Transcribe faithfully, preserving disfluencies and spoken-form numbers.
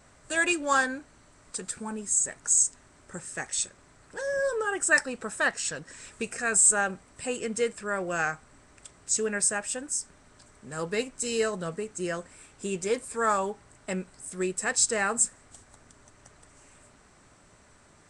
thirty-one to twenty-six, perfection. Well, not exactly perfection, because um, Peyton did throw uh, two interceptions. No big deal, no big deal. He did throw um, three touchdowns.